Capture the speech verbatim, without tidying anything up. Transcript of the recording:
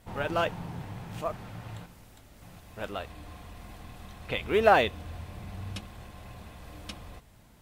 Red light. Fuck. Red light. Okay, green light.